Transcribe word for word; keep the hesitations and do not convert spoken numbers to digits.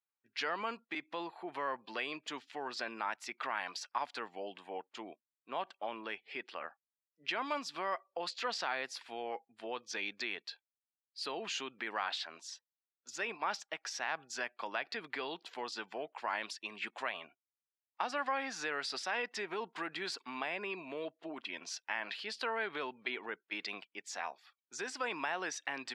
German people who were blamed for the Nazi crimes after World War Two, not only Hitler. Germans were ostracized for what they did. So should be Russians. They must accept the collective guilt for the war crimes in Ukraine. Otherwise, their society will produce many more Putins and history will be repeating itself. This way, malice and